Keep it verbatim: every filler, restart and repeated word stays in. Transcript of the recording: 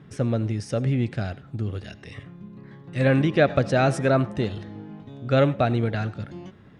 संबंधी सभी विकार दूर हो जाते हैं। एरंडी का पचास ग्राम तेल गर्म पानी में डालकर